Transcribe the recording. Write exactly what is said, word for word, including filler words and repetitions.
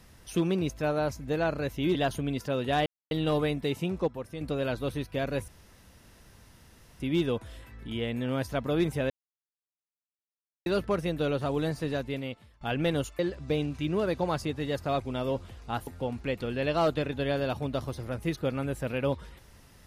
suministradas de las recibidas. Le ha suministrado ya el noventa y cinco por ciento de las dosis que ha recibido. Y en nuestra provincia, el veintidós por ciento de los abulenses ya tiene al menos, el veintinueve coma siete por ciento ya está vacunado a completo. El delegado territorial de la Junta, José Francisco Hernández Herrero,